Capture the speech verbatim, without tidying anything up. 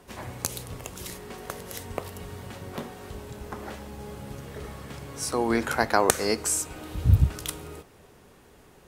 So we'll crack our eggs.